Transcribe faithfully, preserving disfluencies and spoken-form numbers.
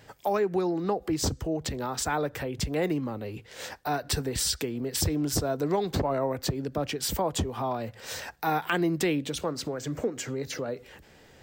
I will not be supporting us allocating any money uh, to this scheme. It seems uh, the wrong priority. The budget's far too high. Uh, and indeed, just once more, it's important to reiterate,